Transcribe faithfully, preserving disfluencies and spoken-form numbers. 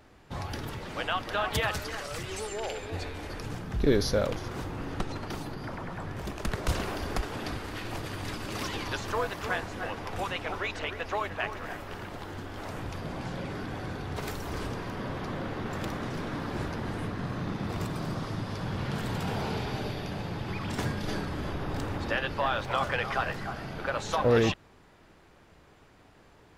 We're not done yet. Kill yourself. Destroy the transport before they can retake the droid factory. Standard fire's not gonna cut it. We've got to stop the